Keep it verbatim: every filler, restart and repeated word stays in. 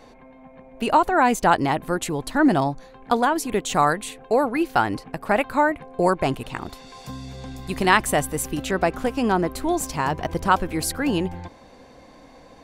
The Authorize dot net virtual terminal allows you to charge or refund a credit card or bank account. You can access this feature by clicking on the Tools tab at the top of your screen